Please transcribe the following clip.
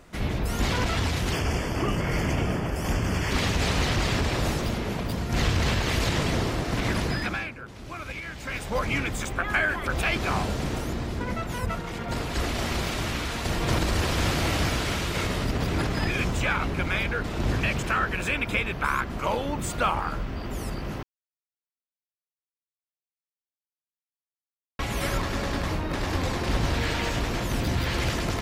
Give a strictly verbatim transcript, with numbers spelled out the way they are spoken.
Commander, one of the air transport units is preparing for takeoff. Good job, Commander. Your next target is indicated by a gold star.